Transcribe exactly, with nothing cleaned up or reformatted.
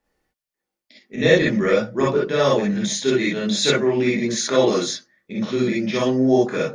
In Edinburgh, Robert Darwin had studied under several leading scholars, including John Walker.